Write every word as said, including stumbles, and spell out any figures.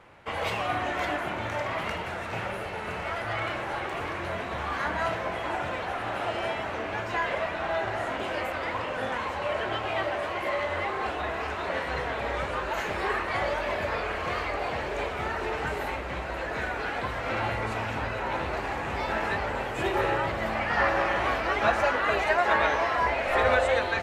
Passa,